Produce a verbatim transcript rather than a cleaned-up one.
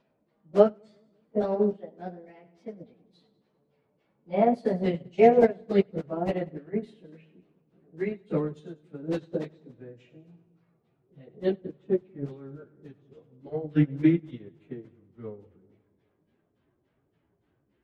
books, films, and other activities. NASA has generously provided the resources, resources for this exhibition, and in particular, its multimedia capability.